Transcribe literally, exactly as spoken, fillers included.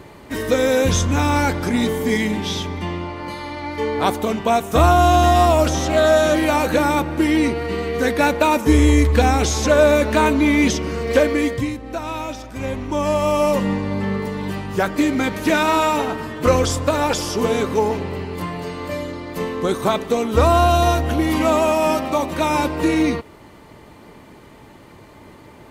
Θες να κρυθείς, αυτόν παθώσε η αγάπη, δεν καταδίκασε κανείς και μη κοιτάς γκρεμό, γιατί με πια μπροστά σου εγώ που έχω απ' το ολόκληρο το κάτι